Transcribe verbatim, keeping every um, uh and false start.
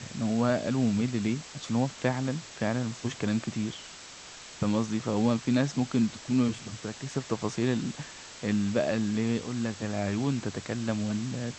إن هو قالوا ممل ليه؟ عشان هو فعلا فعلا مفهوش كلام كتير. فاهم قصدي؟ فهو في ناس ممكن تكون مش مركزة في تفاصيل ال... ال- بقى اللي يقول لك العيون تتكلم وال